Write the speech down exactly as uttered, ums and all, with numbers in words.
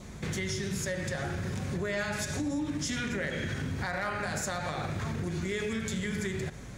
Education Center, where school children around Asaba would be able to use it